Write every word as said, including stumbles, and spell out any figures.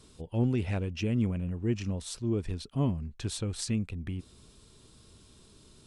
only had a genuine and original slew of his own to so sink and beat.